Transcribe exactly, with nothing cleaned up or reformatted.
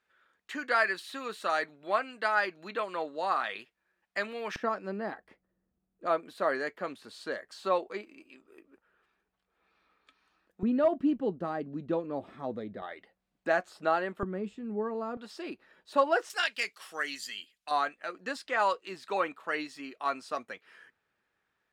Two died of suicide. One died, we don't know why. And one was shot in the neck. I'm sorry, that comes to six. So, we know people died. We don't know how they died. That's not information we're allowed to see. So let's not get crazy on... Uh, this gal is going crazy on something.